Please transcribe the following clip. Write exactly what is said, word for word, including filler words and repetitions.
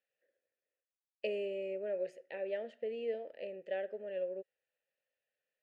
Eh, bueno, pues habíamos pedido entrar como en el grupo